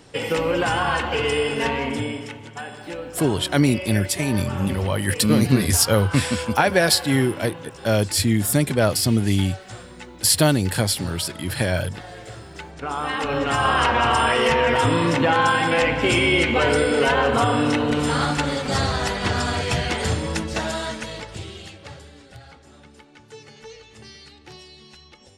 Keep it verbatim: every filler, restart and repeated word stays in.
Foolish. I mean, entertaining, you know, while you're doing mm-hmm. these. So I've asked you uh, to think about some of the stunning customers that you've had.